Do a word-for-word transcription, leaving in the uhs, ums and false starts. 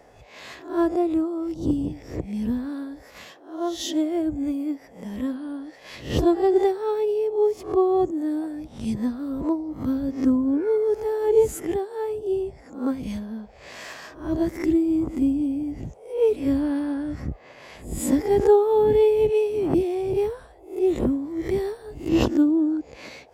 о далеких мирах, о волшебных дарах, что когда-нибудь под ноги нам упадут, о бескрайних морях, об открытых дверях, за которыми верят и любят и ждут